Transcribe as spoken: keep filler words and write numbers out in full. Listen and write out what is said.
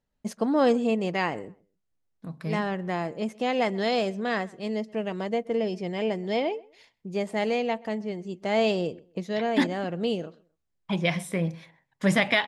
Es como en general, Ok. la verdad. Es que a las nueve es más, en los programas de televisión a las nueve ya sale la cancioncita de "Es hora de ir a dormir". Ya sé. Pues acá,